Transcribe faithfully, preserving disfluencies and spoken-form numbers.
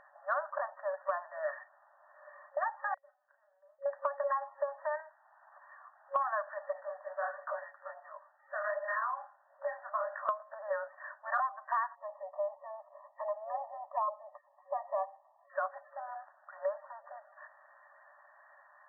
No encuentras wonder. That's why it's for the night station. All our presentations are recorded for you. So right now, there's about twelve videos with all the past presentations and amazing topics such as self-esteem, relationships,